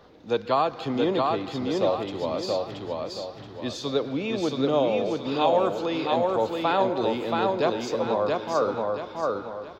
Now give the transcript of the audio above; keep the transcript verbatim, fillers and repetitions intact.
that God communicates himself to us, to us is so that we would know powerfully and profoundly in the depths of our heart